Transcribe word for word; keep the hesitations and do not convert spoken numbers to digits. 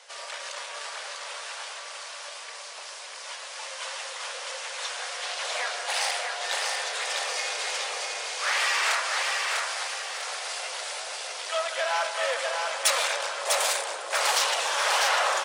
Get out of here! Get out of here!